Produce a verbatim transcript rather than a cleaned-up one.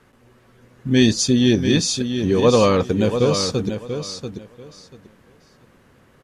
Mi yetti yid-s, yuɣal ɣer tnafa-s ad d-tekkes.